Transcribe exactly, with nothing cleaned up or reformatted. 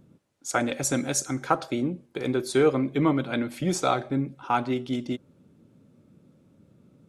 Seine S M S an Katrin beendet Sören immer mit einem vielsagenden H D G D.